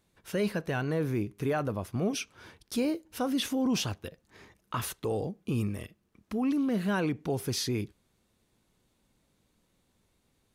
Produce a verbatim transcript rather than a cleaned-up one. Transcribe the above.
θα είχατε ανέβει τριάντα βαθμούς και θα δυσφορούσατε. Αυτό είναι πολύ μεγάλη υπόθεση